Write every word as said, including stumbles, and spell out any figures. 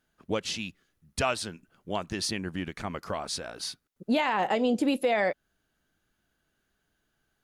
what she doesn't want this interview to come across as. Yeah, I mean, to be fair,